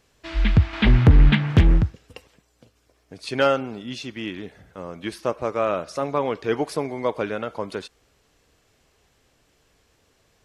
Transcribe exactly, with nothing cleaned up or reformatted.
지난 이십이일 어, 뉴스타파가 쌍방울 대북 송금과 관련한 검찰